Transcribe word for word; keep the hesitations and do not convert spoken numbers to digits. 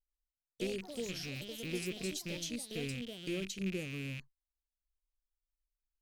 И кожу безупречно чистую и очень белую.